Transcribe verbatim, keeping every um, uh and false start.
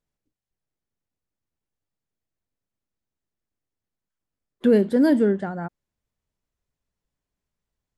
对，真的就是这样的。